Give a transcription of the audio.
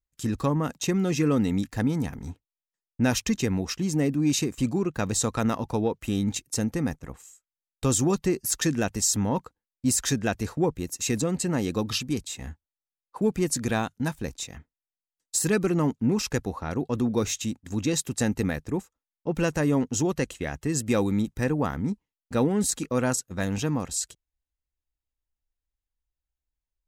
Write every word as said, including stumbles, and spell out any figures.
kilkoma ciemnozielonymi kamieniami. Na szczycie muszli znajduje się figurka wysoka na około pięć centymetrów. To złoty skrzydlaty smok i skrzydlaty chłopiec siedzący na jego grzbiecie. Chłopiec gra na flecie. Srebrną nóżkę pucharu o długości dwudziestu centymetrów oplatają złote kwiaty z białymi perłami, gałązki oraz węże morskie.